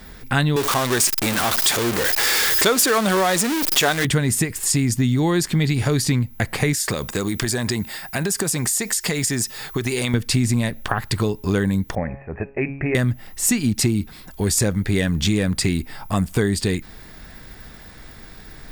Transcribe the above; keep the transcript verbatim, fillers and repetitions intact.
Annual Congress in October. Closer on the horizon, January twenty-sixth sees the Yours Committee hosting a case club. They'll be presenting and discussing six cases with the aim of teasing out practical learning points. That's at eight p.m. C E T or seven p.m. G M T on Thursday,